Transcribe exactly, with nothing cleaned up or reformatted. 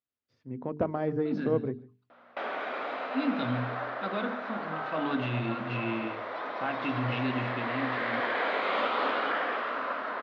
Me conta mais aí Pois é. sobre. Então, agora que fa falou de de parte do dia diferente, né?